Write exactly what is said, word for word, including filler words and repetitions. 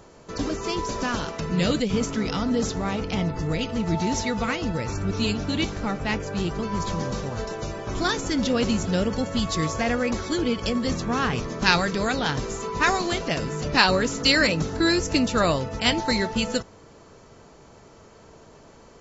to a safe stop. Know the history on this ride and greatly reduce your buying risk with the included Carfax Vehicle History Report. Plus, enjoy these notable features that are included in this ride: power door locks, power windows, power steering, cruise control, and for your peace of